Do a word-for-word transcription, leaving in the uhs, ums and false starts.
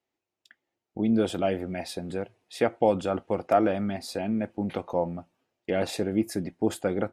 Windows Live Messenger si appoggia al portale M S N punto com e al servizio di posta gratuita